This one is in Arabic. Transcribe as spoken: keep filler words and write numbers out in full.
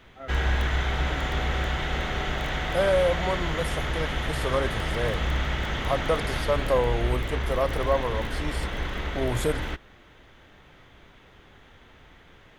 ايه المهم بس احكي لك القصه دارت ازاي. حضرت الشنطه وركبت القطر بقى من رمسيس ووصلت